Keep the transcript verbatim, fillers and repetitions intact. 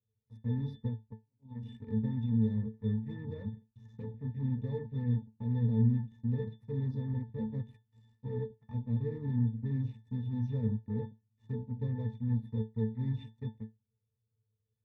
Rispetto będzie miał windę z dużo panoramiczne, chcemy zamontować w awaryjnym wyjściu z urzędu, przebudować nieco to wyjście,